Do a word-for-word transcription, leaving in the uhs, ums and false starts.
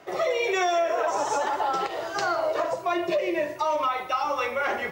Penis! That's my penis! Oh, my darling, where have you